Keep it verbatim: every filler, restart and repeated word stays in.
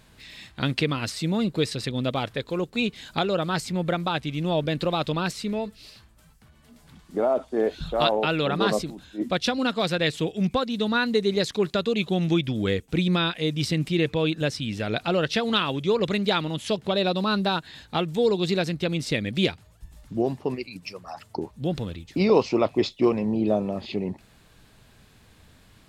Anche Massimo in questa seconda parte, eccolo qui. Allora Massimo Brambati di nuovo, ben trovato Massimo. Grazie, ciao. Allora Massimo, facciamo una cosa adesso, un po' di domande degli ascoltatori con voi due, prima eh, di sentire poi la Sisal. Allora c'è un audio, lo prendiamo, non so qual è la domanda al volo, così la sentiamo insieme, via. Buon pomeriggio Marco. Buon pomeriggio. Io sulla questione Milan Fiorentina